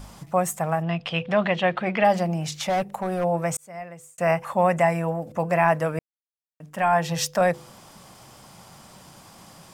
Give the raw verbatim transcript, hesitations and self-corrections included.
postala neki događaj koji građani iščekuju, vesele se, hodaju po gradovi, traže što je